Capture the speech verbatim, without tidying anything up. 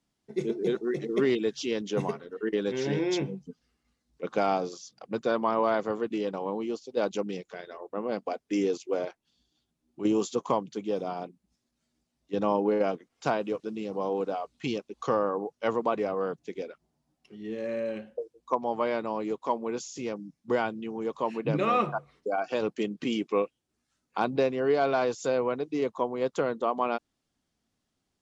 it, it, it really changed, man. It really mm. changed. Because I tell my wife every day, you know, when we used to do Jamaica, you know, remember days where we used to come together and, you know, we are tidy up the neighborhood, uh, paint the curb, everybody are work together. Yeah. Come over here, you know, you come with the same brand new, you come with them, no. They are helping people. And then you realize uh, when the day come, when you turn to a man,